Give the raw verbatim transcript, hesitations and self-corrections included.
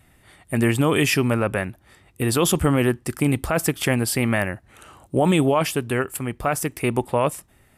and there is no issue melaben. It is also permitted to clean a plastic chair in the same manner. One may wash the dirt from a plastic tablecloth